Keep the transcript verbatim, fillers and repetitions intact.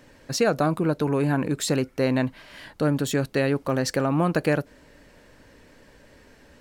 Sieltä on kyllä tullut ihan yksiselitteinen. Toimitusjohtaja Jukka Leskelä on monta kertaa